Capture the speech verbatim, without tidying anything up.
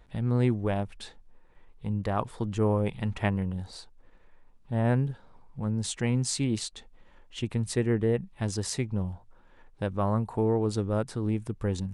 Emily wept in doubtful joy and tenderness, and, when the strain ceased, she considered it as a signal that Valancourt was about to leave the prison.